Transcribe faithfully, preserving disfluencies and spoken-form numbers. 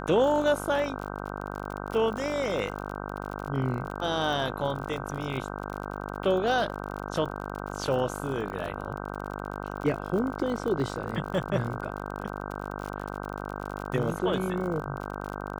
動画サイトで、うん、まあコンテンツ見る人がちょっと少数ぐらいの。いや本当にそうでしたね。なんかでもそうですね。もう